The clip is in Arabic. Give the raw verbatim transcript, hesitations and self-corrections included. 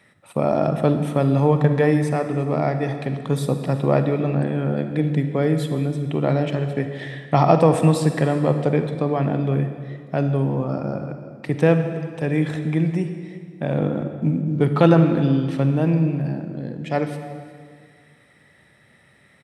ف... فال- فاللي هو كان جاي يساعده ده بقى قاعد يحكي القصة بتاعته، وقاعد يقول أنا جلدي كويس والناس بتقول عليا مش عارف ايه. راح قطعه في نص الكلام بقى بطريقته طبعا، قال له ايه؟ قال له آه، كتاب تاريخ جلدي آه، بقلم الفنان آه، مش عارف.